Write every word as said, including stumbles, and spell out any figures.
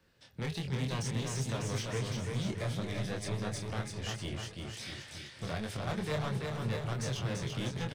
möchte ich mit Ihnen als nächstes darüber sprechen, wie Evangelisation ganz praktisch geht. Und eine Frage, der man in der Praxis schnell begegnet,